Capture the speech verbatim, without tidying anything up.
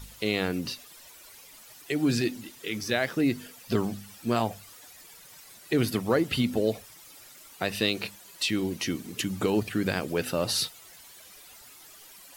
And it was exactly the, well, it was the right people, I think, to, to, to go through that with us.